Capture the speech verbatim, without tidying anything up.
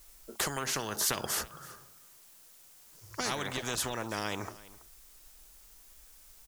commercial itself. I would give this one a nine.